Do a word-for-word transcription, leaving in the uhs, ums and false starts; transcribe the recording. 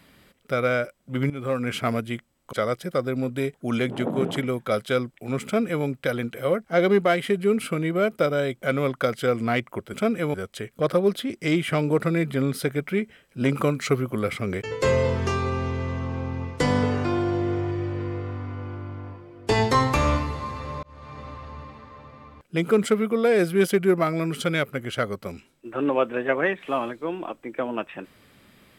তারা বিভিন্ন ধরনের সামাজিক চালাচ্ছে। তাদের মধ্যে উল্লেখযোগ্য ছিল কালচারাল অনুষ্ঠান এবং ট্যালেন্ট অ্যাওয়ার্ড। আগামী বাইশে জুন শনিবার তারা অ্যানুয়াল কালচারাল নাইট করতে চান এবং যাচ্ছে। কথা বলছি এই সংগঠনের জেনারেল সেক্রেটারি লিংকন শফিকুল্লাহর সঙ্গে। লিংকন শফিকুল্লাহ, এসবিএস রেডিওর বাংলা অনুষ্ঠানে আপনাকে স্বাগতম। ধন্যবাদ রেজা ভাই। আসসালামু আলাইকুম, আপনি কেমন আছেন?